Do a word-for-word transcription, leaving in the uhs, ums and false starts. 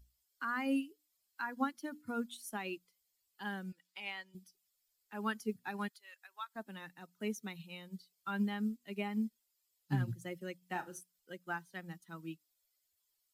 I I want to approach sight, um, and I want to I want to I walk up and I, I'll place my hand on them again, um, because mm-hmm. I feel like that was like last time. That's how we